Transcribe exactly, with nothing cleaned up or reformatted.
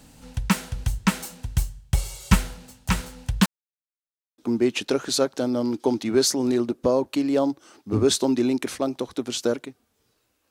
Een beetje teruggezakt en dan komt die wissel. Neil de Pauw, Kilian, bewust om die linkerflank toch te versterken?